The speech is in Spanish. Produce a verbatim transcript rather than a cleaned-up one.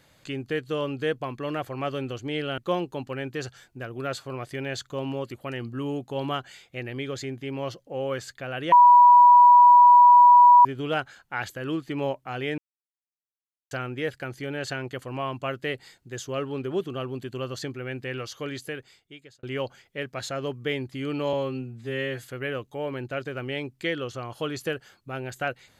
Quinteto de Pamplona formado en dos mil con componentes de algunas formaciones como Tijuana in Blue, Coma, Enemigos Íntimos o Escalaria. Titula Hasta el último aliento. Son diez canciones que formaban parte de su álbum debut, un álbum titulado simplemente Los Hollister y que salió el pasado veintiuno de febrero. Comentarte también que los Hollister van a estar